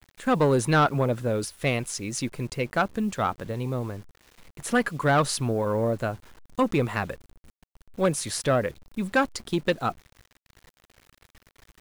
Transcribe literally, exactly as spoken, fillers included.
Trouble is not one of those fancies you can take up and drop at any moment. It's like a grouse moor or the opium habit. Once you start it, you've got to keep it up.